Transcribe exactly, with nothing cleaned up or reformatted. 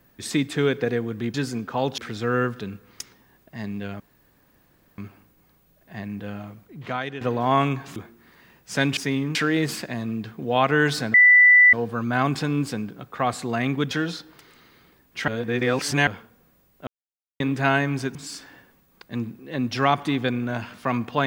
You see to it that it would be in culture preserved and and uh, and uh, guided along centuries and waters and over mountains and across languages. In times it's and and dropped even uh, from plane.